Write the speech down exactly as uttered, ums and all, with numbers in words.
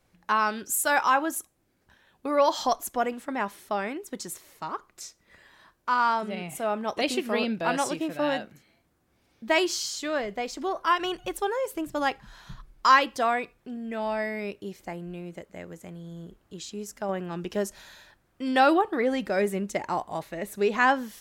Um, so I was, we were all hotspotting from our phones, which is fucked. Um, yeah. So I'm not. They looking should forward, reimburse I'm not looking you for forward. That. They should. They should. Well, I mean, it's one of those things where, like, I don't know if they knew that there was any issues going on because no one really goes into our office. We have